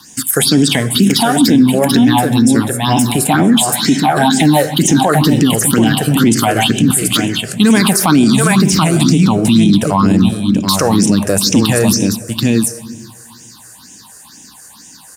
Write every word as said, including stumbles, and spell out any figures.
for service during peak times and more demand and more demand peak hours, peak hours, uh, and that it's important to build for that increased ridership in the future. You know, Mac, it's funny. You know, Mac, it's funny to take the lead on stories like this because because.